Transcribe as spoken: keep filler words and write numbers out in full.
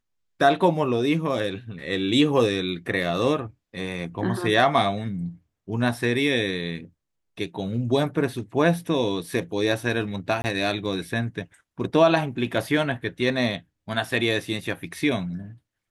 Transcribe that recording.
tal como lo dijo el, el hijo del creador, eh, ¿cómo se Ajá. llama? Un, una serie que con un buen presupuesto se podía hacer el montaje de algo decente, por todas las implicaciones que tiene una serie de ciencia ficción, ¿no?